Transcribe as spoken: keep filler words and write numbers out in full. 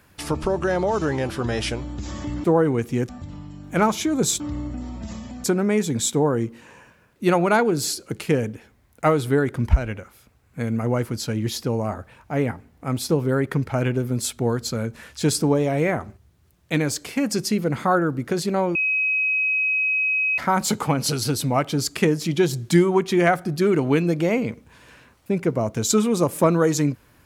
For program ordering information, story with you, and I'll share this. It's an amazing story. You know, when I was a kid, I was very competitive, and my wife would say, "You still are." I am. I'm still very competitive in sports. Uh, it's just the way I am. And as kids, it's even harder because, you know, consequences as much as kids. You just do what you have to do to win the game. Think about this. This was a fundraising